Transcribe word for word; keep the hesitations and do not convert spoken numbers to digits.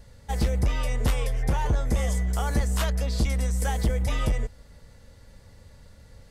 Your D N A, problem is all that sucker shit inside your D N A.